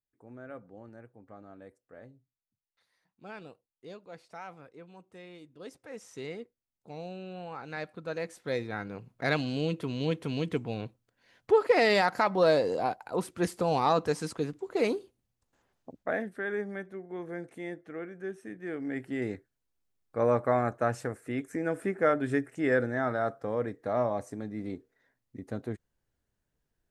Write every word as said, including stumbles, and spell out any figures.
Como era bom, né? Comprar no AliExpress. Mano, eu gostava, eu montei dois P C com na época do AliExpress já, não. Era muito, muito, muito bom. Por que acabou, é, a- os preços tão altos, essas coisas? Por quê, hein? Rapaz, infelizmente o governo que entrou, ele decidiu meio que colocar uma taxa fixa e não ficar do jeito que era, né? Aleatório e tal, acima de, de tantos.